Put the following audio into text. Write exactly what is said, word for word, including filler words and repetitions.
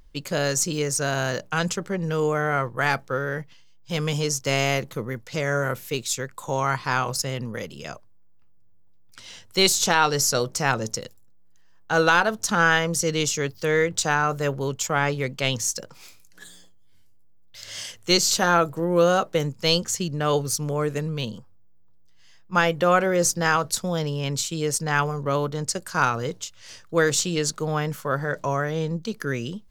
because he is an entrepreneur, a rapper. Him and his dad could repair or fix your car, house, and radio. This child is so talented. A lot of times it is your third child that will try your gangster. This child grew up and thinks he knows more than me. My daughter is now twenty and she is now enrolled into college where she is going for her R N degree.